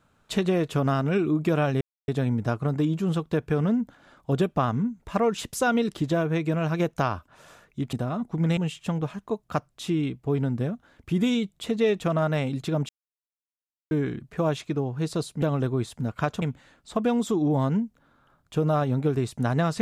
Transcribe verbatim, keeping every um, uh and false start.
체제 전환을 의결할 예정입니다. 그런데 이준석 대표는 어젯밤 팔월 십삼일 기자회견을 하겠다. 입니다. 국민의힘은 시청도 할 것 같이 보이는데요. 비대위 체제 전환에 일찌감치 표하시기도 했었습니다. 을 내고 있습니다. 가천님 서병수 의원 전화 연결돼 있습니다. 안녕하세요.